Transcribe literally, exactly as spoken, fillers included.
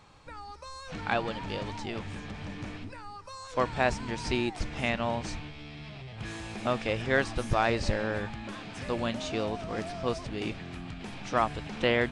I wouldn't be able to. Four passenger seats, panels. Okay, here's the visor, the windshield where it's supposed to be. Drop it there.